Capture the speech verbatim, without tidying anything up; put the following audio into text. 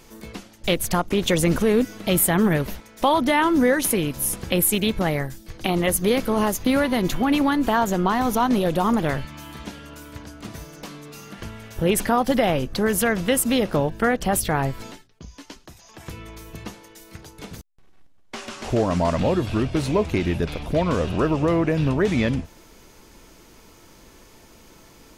Its top features include a sunroof, fold-down rear seats, a C D player, and this vehicle has fewer than twenty-one thousand miles on the odometer. Please call today to reserve this vehicle for a test drive. Quorum Automotive Group is located at the corner of River Road and Meridian